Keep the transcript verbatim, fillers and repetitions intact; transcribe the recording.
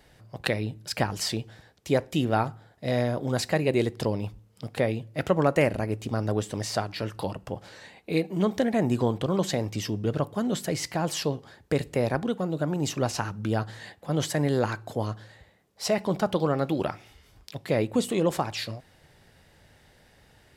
ok, scalzi, ti attiva eh, una scarica di elettroni, ok? È proprio la terra che ti manda questo messaggio al corpo e non te ne rendi conto, non lo senti subito, però quando stai scalzo per terra, pure quando cammini sulla sabbia, quando stai nell'acqua, sei a contatto con la natura, ok? Questo io lo faccio.